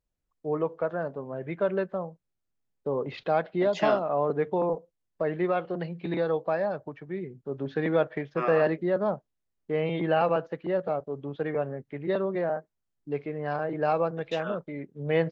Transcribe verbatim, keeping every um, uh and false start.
वो लोग कर रहे हैं तो मैं भी कर लेता हूँ। तो स्टार्ट किया था, अच्छा। और देखो पहली बार तो नहीं क्लियर हो पाया कुछ भी, तो दूसरी बार फिर से हाँ। तैयारी किया था। यहीं इलाहाबाद से किया था तो दूसरी बार में क्लियर हो गया है। लेकिन यहाँ इलाहाबाद में क्या है अच्छा। ना कि मेंस